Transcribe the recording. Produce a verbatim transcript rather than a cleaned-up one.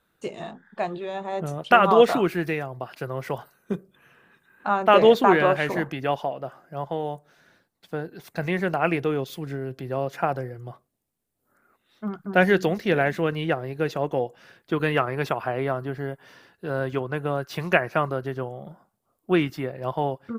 点，感觉还挺、呃、大多数是这样吧，只能说啊，大多数人还是比较好的，然后肯定是哪里都有素质比较差的人嘛。嗯，但是总体来说，你养一个小狗就跟养一个小孩一样，就是呃有那个情感上的这种慰藉，然后